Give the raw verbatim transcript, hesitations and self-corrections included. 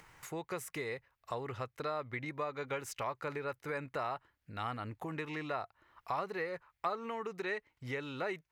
ಫೋಕಸ್ಗೆ ಅವ್ರ ಹತ್ರ ಬಿಡಿಭಾಗಗಳ್ ಸ್ಟಾಕಲ್ಲಿರತ್ವೆ ಅಂತ ನಾನ್ ಅನ್ಕೊಂಡಿರ್ಲಿಲ್ಲ, ಆದ್ರೆ ಅಲ್ಲ್ ನೋಡುದ್ರೆ ಎಲ್ಲ ಇತ್ತು.